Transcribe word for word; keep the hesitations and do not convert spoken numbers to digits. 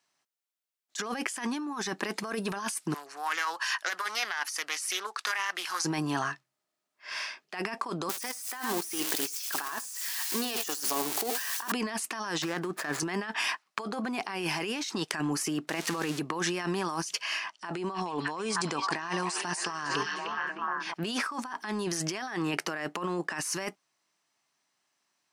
Človek sa nemôže pretvoriť vlastnou vôľou, lebo nemá v sebe silu, ktorá by ho zmenila. Tak ako do cesta musí prísť kvás, niečo zvonku, aby nastala žiaduca zmena, podobne aj hriešnika musí pretvoriť Božia milosť, aby mohol vojsť do kráľovstva slávy. Výchova ani vzdelanie, ktoré ponúka svet,